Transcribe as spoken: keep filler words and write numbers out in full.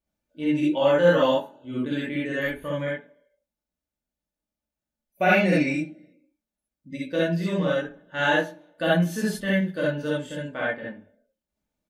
in the order of utility derived from it. Finally, the consumer has consistent consumption pattern.